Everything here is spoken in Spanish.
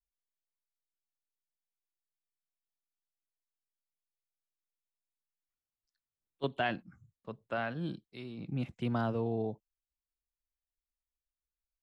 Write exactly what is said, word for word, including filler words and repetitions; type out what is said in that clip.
Total, total, eh, mi estimado